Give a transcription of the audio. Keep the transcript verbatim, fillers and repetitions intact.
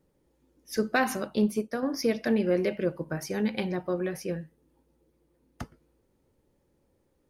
Su paso incitó un cierto nivel de preocupación en la población.